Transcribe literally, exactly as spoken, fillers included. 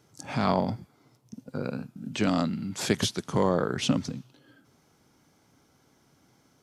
how uh, John fixed the car or something.